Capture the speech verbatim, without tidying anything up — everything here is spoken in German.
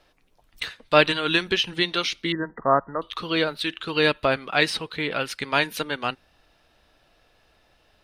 Bei den Olympischen Winterspielen traten Nordkorea und Südkorea beim Eishockey als gemeinsame Mannschaft.